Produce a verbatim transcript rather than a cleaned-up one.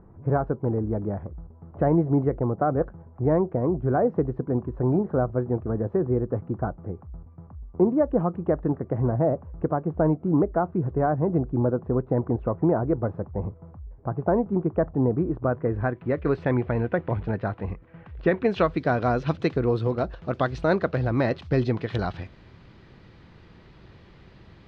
हिरासत में ले लिया गया है। चाइनीज मीडिया के मुताबिक यांग कैंग जुलाई से डिसिप्लिन की संगीन खिलाफ वर्जियों की वजह से जेर तहकीकात थे। इंडिया के हॉकी कैप्टन का कहना है कि पाकिस्तानी टीम में काफ़ी हथियार हैं जिनकी मदद से वो चैंपियंस ट्रॉफी में आगे बढ़ सकते हैं। पाकिस्तानी टीम के कैप्टन ने भी इस बात का इजहार किया कि वो सेमीफाइनल तक पहुंचना चाहते हैं। चैंपियंस ट्रॉफी का आगाज़ हफ्ते के रोज़ होगा और पाकिस्तान का पहला मैच बेल्जियम के खिलाफ है।